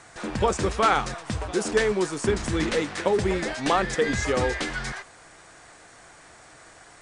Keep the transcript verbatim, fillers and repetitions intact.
plus the foul. This game was essentially a Kobe Monte show.